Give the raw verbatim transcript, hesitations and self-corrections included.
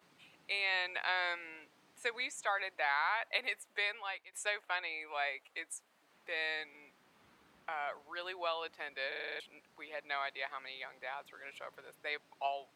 And um, so we started that, and it's been like, it's so funny, like it's been uh, really well attended. We had no idea how many young dads were going to show up for this. They've all